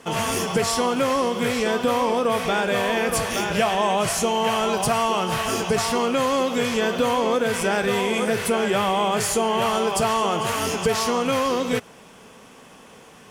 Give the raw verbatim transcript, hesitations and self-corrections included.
به شلوغی دور و برت یا سلطان، به شلوغی دور زریح تو یا سلطان، به شلوغی